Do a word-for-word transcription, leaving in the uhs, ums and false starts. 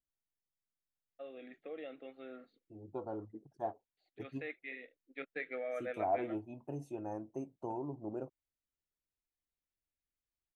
lado de la historia, entonces Sí, totalmente. O sea, es yo que, sé que, yo sé que va a sí, valer la claro, y pena. es impresionante todos los números